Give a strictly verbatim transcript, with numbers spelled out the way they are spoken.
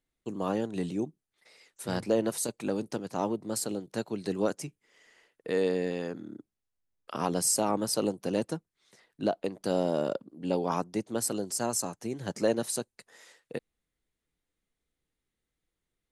معين لليوم. مم. فهتلاقي نفسك لو انت متعود مثلا تاكل دلوقتي آم، على الساعة مثلا تلاتة، لا انت لو عديت مثلا ساعة ساعتين هتلاقي نفسك